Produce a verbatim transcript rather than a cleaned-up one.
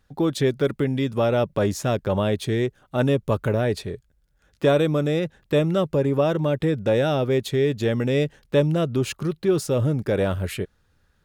લોકો છેતરપિંડી દ્વારા પૈસા કમાય છે અને પકડાય છે, ત્યારે મને તેમના પરિવાર માટે દયા આવે છે, જેમણે તેમના દુષ્કૃત્યો સહન કર્યાં હશે.